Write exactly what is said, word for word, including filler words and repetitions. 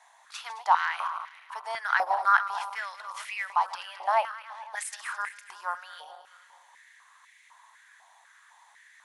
him die, for then I will not be filled with fear by day and night, lest he hurt thee or me.